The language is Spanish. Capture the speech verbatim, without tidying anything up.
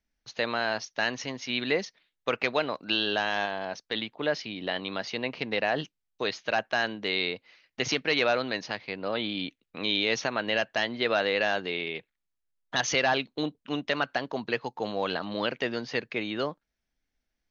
temas tan sensibles, porque bueno, las películas y la animación en general, pues tratan de, de siempre llevar un mensaje, ¿no? Y, y esa manera tan llevadera de hacer algo, un, un tema tan complejo como la muerte de un ser querido,